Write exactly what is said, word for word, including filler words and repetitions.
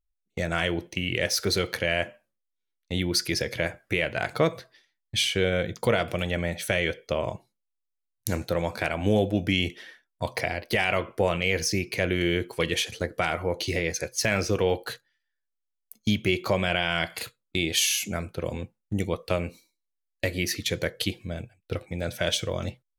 ilyen IoT eszközökre, use case-ekre példákat, és uh, itt korábban ugye feljött a, nem tudom, akár a Mobubi, akár gyárakban érzékelők, vagy esetleg bárhol kihelyezett szenzorok, I P kamerák, és nem tudom, nyugodtan egészítsetek ki, mert nem tudok mindent felsorolni.